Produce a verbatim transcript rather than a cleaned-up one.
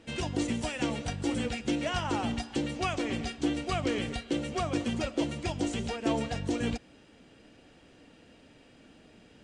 como si fuera una culebrilla. Mueve, mueve, mueve tu cuerpo como si fuera una culebrilla.